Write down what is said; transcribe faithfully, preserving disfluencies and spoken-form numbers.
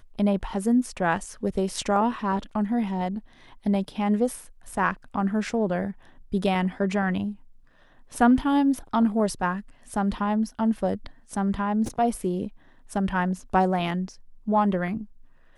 in a peasant's dress, with a straw hat on her head and a canvas sack on her shoulder, began her journey. Sometimes on horseback, sometimes on foot, sometimes by sea, sometimes by land, wandering.